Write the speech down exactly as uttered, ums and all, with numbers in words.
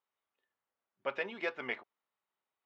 But then you get the Mc